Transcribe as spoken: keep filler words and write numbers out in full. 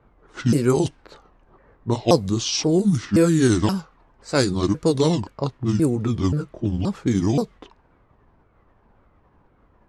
Fyråt. Vi hadde så mye å gjøre senere på dag at vi gjorde det med kona Fyråt.